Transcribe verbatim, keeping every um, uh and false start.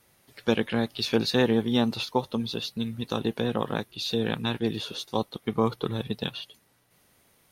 Ekberg rääkis veel seeria viiendast kohtumisest ning mida libero rääkis seeria närvilisust, vaatab juba Õhtulehe videost.